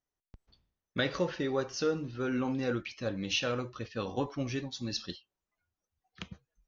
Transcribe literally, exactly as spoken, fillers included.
Mycroft et Watson veulent l'emmener à l'hôpital, mais Sherlock préfère replonger dans son esprit.